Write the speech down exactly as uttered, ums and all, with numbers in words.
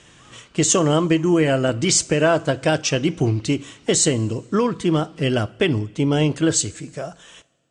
che sono ambedue alla disperata caccia di punti, essendo l'ultima e la penultima in classifica.